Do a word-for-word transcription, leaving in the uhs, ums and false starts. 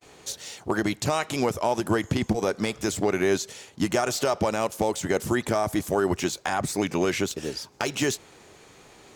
We're going to be talking with all the great people that make this what it is. You got to stop on out, folks. We got free coffee for you, which is absolutely delicious. It is. I just...